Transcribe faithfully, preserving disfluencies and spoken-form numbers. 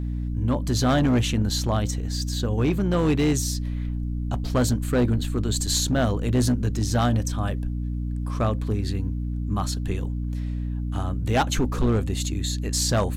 not designerish in the slightest. So even though it is a pleasant fragrance for others to smell, it isn't the designer type, crowd-pleasing mass appeal. Um, the actual colour of this juice itself